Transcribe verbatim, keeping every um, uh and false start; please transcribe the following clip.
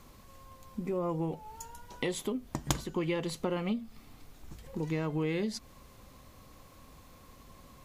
Yo hago esto, este collar es para mí. Lo que hago es